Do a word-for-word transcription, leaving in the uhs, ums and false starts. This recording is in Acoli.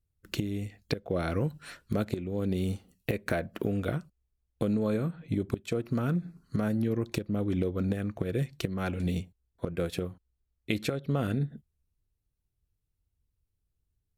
ki tekwaro ma kilwongo ni Eckhard Unger onwoyo yubo coc man ma nyuto kit ma wi lobo nen kwede ki malo ni odoco. I coc man